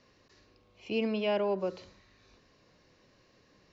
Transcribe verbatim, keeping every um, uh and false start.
фильм я робот